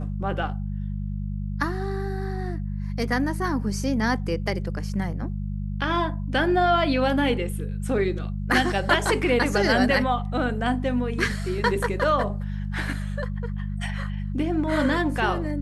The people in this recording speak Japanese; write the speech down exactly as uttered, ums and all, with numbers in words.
まだ。あー、え、旦那さん欲しいなって言ったりとかしないの？あー、旦那は言わないです。そういうの。なんか出してくれあ、ればそういうのは何でない。も、うん、何でもいいって言うんですけど、でもなんそうかなん